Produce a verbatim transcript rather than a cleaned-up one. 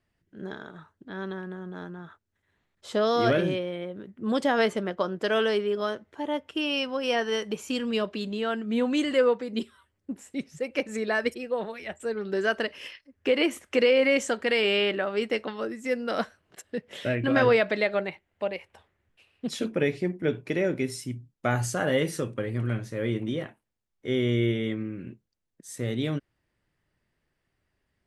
No, no, no, no, no, no. Yo Igual, eh, muchas veces me controlo y digo, ¿para qué voy a de- decir mi opinión, mi humilde opinión? Si sé que si la digo voy a hacer un desastre. ¿Querés creer eso? Créelo, ¿viste? Como diciendo, tal no me voy cual. a pelear con esto, por esto. Yo, por ejemplo, creo que si pasara eso, por ejemplo, no sé, hoy en día, eh, sería